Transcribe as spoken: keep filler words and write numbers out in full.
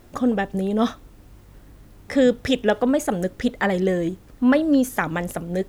คนแบบนี้เนาะคือผิดแล้วก็ไม่สำนึกผิดอะไรเลยไม่มีสามัญสำนึก